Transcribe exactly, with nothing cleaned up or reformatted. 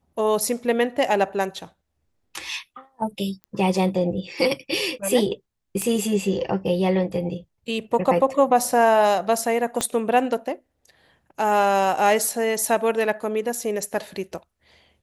o simplemente a la plancha, Ok, ya, ya entendí. ¿vale? Sí, sí, sí, sí, ok, ya lo entendí. Y poco a Perfecto. poco vas a, vas a ir acostumbrándote a, a ese sabor de la comida sin estar frito.